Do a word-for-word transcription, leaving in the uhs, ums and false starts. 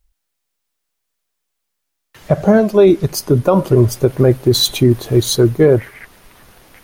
Apparently it's the dumplings that make this stew taste so good.